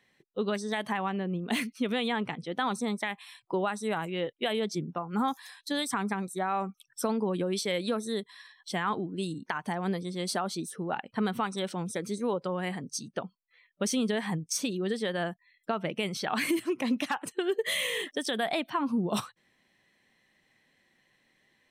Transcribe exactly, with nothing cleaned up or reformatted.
如果是在台湾的你们有没有一样的感觉？但我现在在国外是越来越越来越紧绷，然后就是常常只要中国有一些又是想要武力打台湾的这些消息出来，他们放这些风声，其实我都会很激动，我心里就会很气，我就觉得告北更小很尴尬，就是就觉得哎、欸、胖虎哦。